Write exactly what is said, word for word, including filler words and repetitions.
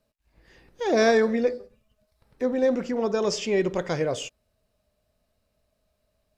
É, eu me, le- eu me lembro que uma delas tinha ido pra carreira solo.